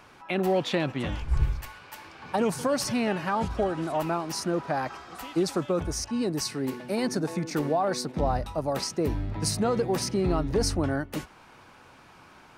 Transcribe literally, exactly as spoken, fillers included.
and world champion. I know firsthand how important our mountain snowpack is for both the ski industry and to the future water supply of our state. The snow that we're skiing on this winter